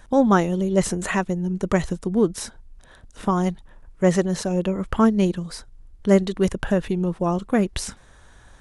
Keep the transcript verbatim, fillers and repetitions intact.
All my early lessons have in them the breath of the woods, the fine, resinous odour of pine needles, blended with the perfume of wild grapes.